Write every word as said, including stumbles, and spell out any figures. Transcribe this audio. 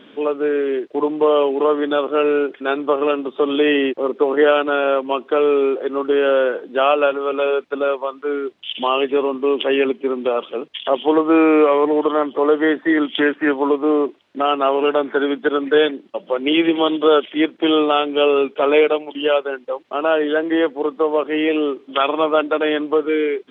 அல்லது குடும்ப உறவினர்கள், நண்பர்கள் என்று சொல்லி ஒரு தொகையான மக்கள் என்னுடைய ஜாழ் அலுவலகத்துல வந்து மகஜர் ஒன்று கையெழுத்திருந்தார்கள். அப்பொழுது அவர்களோடு நான் தொலைபேசியில் பேசிய பொழுது நான் அவரிடம் தெரிவித்திருந்தேன், அப்ப நீதிமன்ற தீர்ப்பில் நாங்கள் தலையிட முடியாது என்றும், ஆனால் இலங்கையை பொறுத்த வகையில் மரண தண்டனை என்பது